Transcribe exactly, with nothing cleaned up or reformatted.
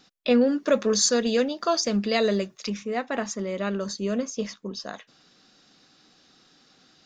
En un propulsor iónico se emplea la electricidad para acelerar los iones y expulsar.